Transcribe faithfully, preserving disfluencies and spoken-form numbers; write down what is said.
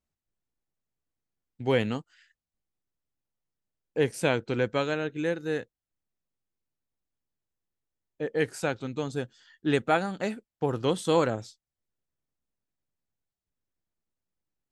Bueno, exacto, le paga el alquiler de... e- Exacto, entonces le pagan es por dos horas.